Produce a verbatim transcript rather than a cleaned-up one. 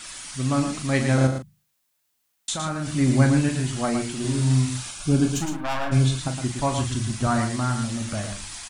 The monk made no silently wended his way to the room where the two lions had deposited the dying man on the bed.